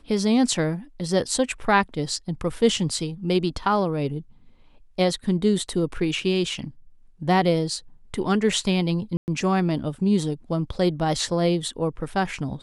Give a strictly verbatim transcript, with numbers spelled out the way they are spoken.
His answer is that such practice and proficiency may be tolerated as conduce to appreciation, that is, to understanding and enjoyment of music when played by slaves or professionals.